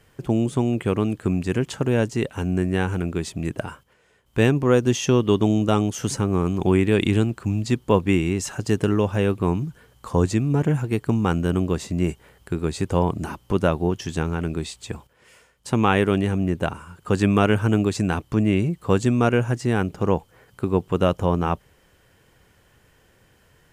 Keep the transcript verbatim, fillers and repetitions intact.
동성결혼 금지를 철회하지 않느냐 하는 것입니다. 벤 브래드쇼 노동당 수상은 오히려 이런 금지법이 사제들로 하여금 거짓말을 하게끔 만드는 것이니 그것이 더 나쁘다고 주장하는 것이죠. 참 아이러니합니다. 거짓말을 하는 것이 나쁘니 거짓말을 하지 않도록 그것보다 더 나쁜